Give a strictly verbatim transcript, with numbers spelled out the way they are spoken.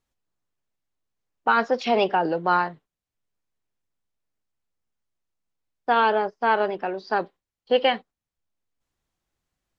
पांच से छह निकाल लो बाहर। सारा सारा निकालो सब। ठीक है।